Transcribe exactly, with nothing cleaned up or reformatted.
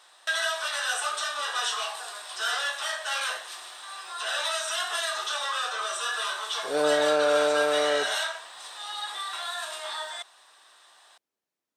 Euh...